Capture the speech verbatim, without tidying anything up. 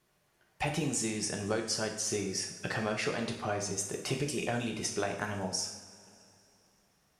Petting zoos and roadside zoos are commercial enterprises that typically only display animals.